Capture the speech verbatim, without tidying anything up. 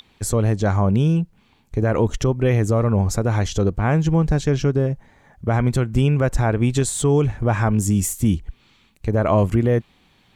صلح جهانی که در اکتبر هزار و نهصد و هشتاد و پنج منتشر شده و همینطور دین و ترویج صلح و همزیستی که در آوریل